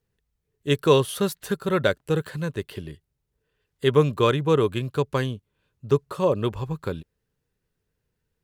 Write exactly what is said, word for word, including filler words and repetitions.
ଏକ ଅସ୍ୱାସ୍ଥ୍ୟକର ଡାକ୍ତରଖାନା ଦେଖିଲି ଏବଂ ଗରିବ ରୋଗୀଙ୍କ ପାଇଁ ଦୁଃଖ ଅନୁଭବ କଲି।